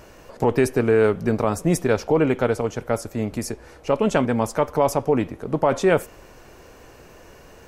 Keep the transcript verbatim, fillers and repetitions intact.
protestele din Transnistria, școlile care s-au încercat să fie închise. Și atunci am demascat clasa politică. După aceea